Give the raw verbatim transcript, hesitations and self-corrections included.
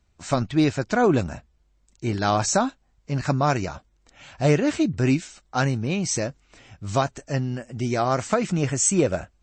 van twee vertroulinge, Elasa en Gemaria. Hy rig die brief aan die mense wat in die jaar vyf nege sewe